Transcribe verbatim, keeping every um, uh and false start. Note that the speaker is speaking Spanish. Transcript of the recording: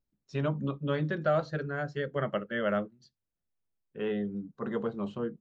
Sí, no, no, no he intentado hacer nada así, bueno, aparte de brownies, eh, porque pues no soy